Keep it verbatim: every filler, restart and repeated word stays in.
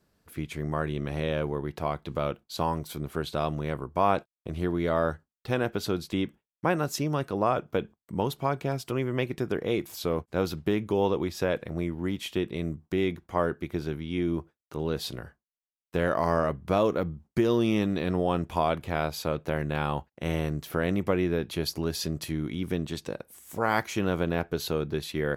featuring Marty and Mejia, where we talked about songs from the first album we ever bought. And here we are, ten episodes deep. Might not seem like a lot, but most podcasts don't even make it to their eighth. So that was a big goal that we set, and we reached it in big part because of you, the listener. There are about a billion and one podcasts out there now. And for anybody that just listened to even just a fraction of an episode this year,